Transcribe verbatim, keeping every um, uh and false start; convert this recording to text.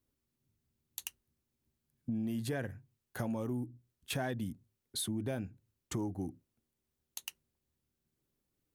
Nijar, Kamaru, Chadi, Sudan, Togo.